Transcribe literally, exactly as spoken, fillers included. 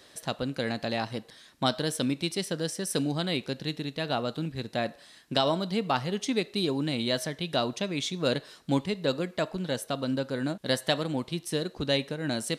स्थापन करण्यात आले आहेत। मात्र समितीचे सदस्य समूहाने एकत्रितरित्या गावातून फिरतायत। गावामध्ये बाहेरची व्यक्ती येऊ नये यासाठी गावच्या वेशीवर मोठे दगड टाकून रस्ता बंद करणं, रस्त्यावर मोठी चर खुदाई करणं असे